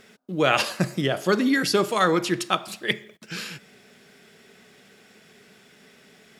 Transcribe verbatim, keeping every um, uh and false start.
Well, yeah, for the year so far, what's your top three?